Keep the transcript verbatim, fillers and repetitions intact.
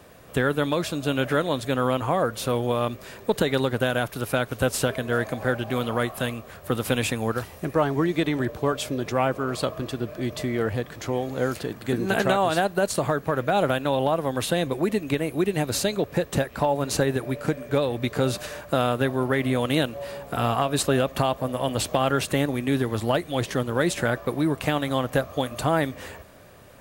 Their, their emotions and adrenaline is going to run hard. So um, we'll take a look at that after the fact, but that's secondary compared to doing the right thing for the finishing order. And Brian, were you getting reports from the drivers up into the to your head control there to get into the track? No, and that, that's the hard part about it. I know a lot of them are saying, but we didn't get any, we didn't have a single pit tech call and say that we couldn't go because uh, they were radioing in. Uh, obviously, up top on the on the spotter stand, we knew there was light moisture on the racetrack, but we were counting on at that point in time